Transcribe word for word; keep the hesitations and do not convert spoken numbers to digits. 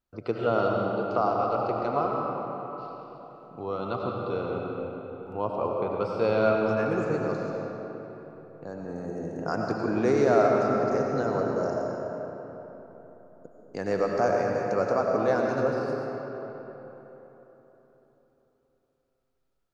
بعد كده نطلع على إدارة الجامعة وناخد موافقة وكده. بس هنعمله فين أصلا؟ يعني عند الكلية بتاعتنا ولا يعني يبقى بتاع يعني تبقى تبع الكلية عندنا بس؟